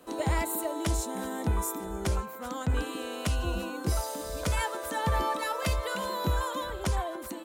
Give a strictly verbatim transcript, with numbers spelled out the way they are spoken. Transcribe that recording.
Best solution is to run from him.